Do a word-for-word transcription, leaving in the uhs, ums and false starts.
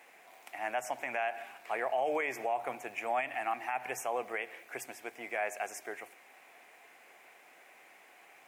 And that's something that uh, you're always welcome to join, and I'm happy to celebrate Christmas with you guys as a spiritual family.